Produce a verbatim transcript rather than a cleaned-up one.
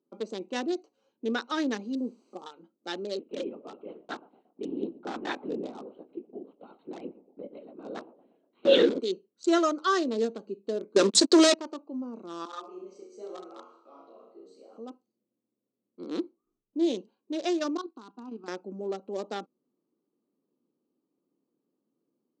pesen kädet, niin mä aina hinkkaan, tai melkein joka kerta, niin hinkkaan nämä klynealusetkin puhtaaksi näin vetelemällä. Silti siellä on aina jotakin törkyä, mutta se tulee, kato kun mä raavin, niin sit siellä on rahkaa torkyy siellä. Mm. Niin, niin ei ole montaa päivää, kun mulla tuota